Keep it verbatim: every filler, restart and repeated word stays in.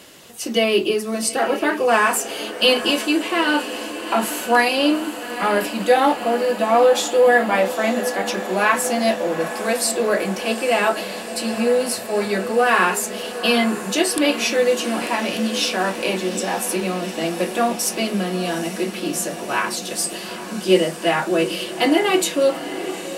Today is we're going to start with our glass, and if you have a frame, or if you don't, go to the dollar store and buy a frame that's got your glass in it, or the thrift store, and take it out to use for your glass. And just make sure that you don't have any sharp edges. That's the only thing. But don't spend money on a good piece of glass. Just get it that way. And then I took